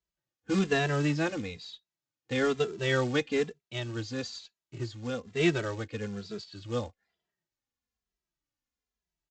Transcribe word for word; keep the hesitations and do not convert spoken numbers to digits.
Who then are these enemies? They are the, they are wicked and resist his will. They that are wicked and resist his will.